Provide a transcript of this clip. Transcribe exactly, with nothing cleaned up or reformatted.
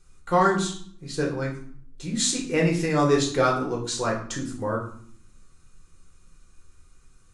Carnes, he said at length, do you see anything on this gun that looks like tooth mark?